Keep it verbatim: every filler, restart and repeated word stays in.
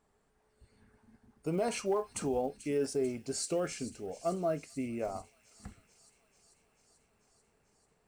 The Mesh Warp tool is a distortion tool. Unlike the uh,